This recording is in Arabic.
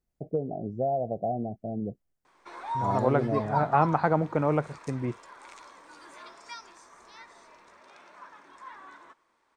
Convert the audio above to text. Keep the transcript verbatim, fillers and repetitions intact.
لكن ازاي اعرف اتعامل مع الكلام ده؟ ما انا يعني بقول لك لازم دي أ- اهم حاجه ممكن اقول لك اختم بيها.